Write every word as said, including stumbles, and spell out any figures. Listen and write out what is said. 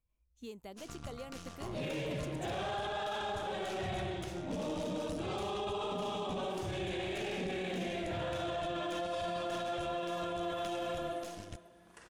என் தங்கச்சி கல்யாணத்துக்கு